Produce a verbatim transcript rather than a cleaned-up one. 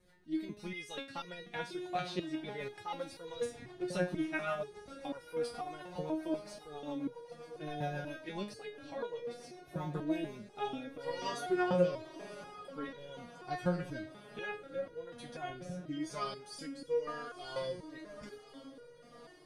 You can please like comment, answer questions. You can get comments from us. Looks like we have our first comment. Hello, folks from. Uh, it looks like Carlos from Berlin. Uh, Carlos Pinado. Great man. I've heard of him. Yeah, yeah, one or two times. He's um six four. Um,